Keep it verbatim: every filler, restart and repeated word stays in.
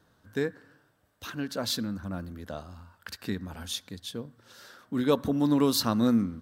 그때 판을 짜시는 하나님이다, 그렇게 말할 수 있겠죠. 우리가 본문으로 삼은